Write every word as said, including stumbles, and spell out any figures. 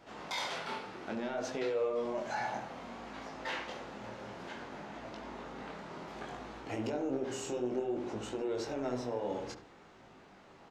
안녕하세요. 백양국수로 국수를 삶아서